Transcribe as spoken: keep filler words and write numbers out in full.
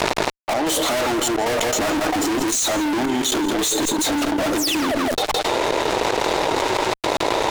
Austragungsort war am See Sankt Louis im westlichen Zentrum Argentiniens.